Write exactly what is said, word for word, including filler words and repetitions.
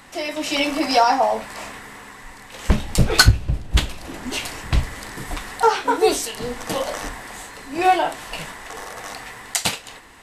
Two for shooting through the eye hole. This is good. You're not.